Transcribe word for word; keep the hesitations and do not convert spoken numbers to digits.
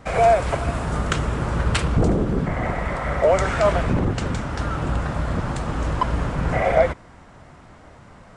Fast. Order coming.